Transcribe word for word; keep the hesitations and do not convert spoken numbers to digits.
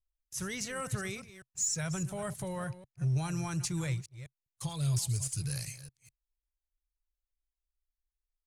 three oh three, seven four four, one one two eight. Call Al Smith today.